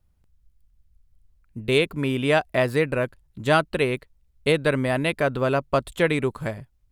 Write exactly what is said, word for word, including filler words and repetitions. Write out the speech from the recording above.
ਡੇਕ media ਐਜ਼ੇਡਰੱਕ ਜਾਂ ਧਰੇਕ ਇਹ ਦਰਮਿਆਨੇ ਕੱਦ ਵਾਲਾ ਪੱਤਝੜ੍ਹੀ ਰੁੱਖ ਹੈ।